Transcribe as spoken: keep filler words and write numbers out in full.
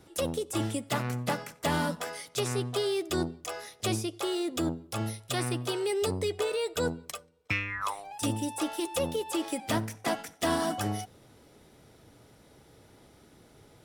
Тики-тики, так-так-так. Часики идут, часики идут, часики минуты берегут. Тики-тики, тики-тики, так-так-так.